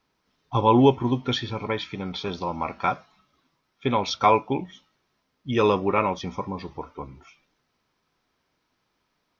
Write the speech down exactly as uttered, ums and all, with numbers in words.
Avalua productes i serveis financers del mercat, fent els càlculs i elaborant els informes oportuns.